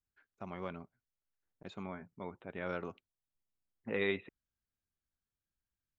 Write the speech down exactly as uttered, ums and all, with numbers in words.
Está muy bueno. Eso me, me gustaría verlo. Eh,